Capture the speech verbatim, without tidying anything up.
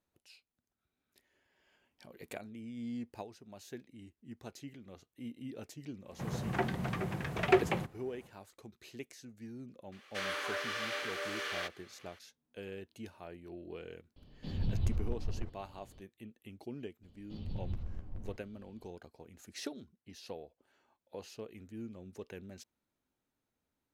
Jeg vil gerne lige pause mig selv i, i, partiklen og, i, i artiklen og så sige, at jeg behøver ikke have haft komplekse viden om, om fascisme og blodkar og den slags. Øh, de har jo, øh, altså de behøver så set bare have haft en, en, en grundlæggende viden om, hvordan man undgår, at der går infektion i sår, og så en viden om, hvordan man